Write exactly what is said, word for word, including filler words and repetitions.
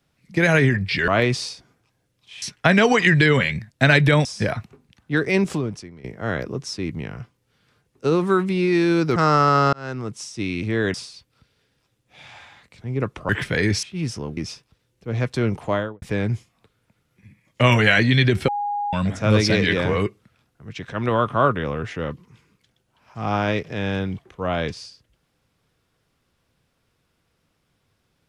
Get out of here, jerk. Rice. I know what you're doing, and I don't. Yeah. You're influencing me. All right, let's see. Yeah. Overview, the con. Let's see. Here it's. Can I get a prick face? Jeez Louise. Do I have to inquire within? Oh, yeah. You need to fill form. That's how they get you a yeah. quote. How much you come to our car dealership? High-end price.